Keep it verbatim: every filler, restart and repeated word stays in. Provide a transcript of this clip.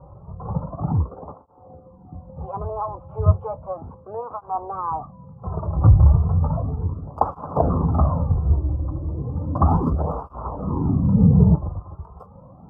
The enemy holds two objectives. Move on them now.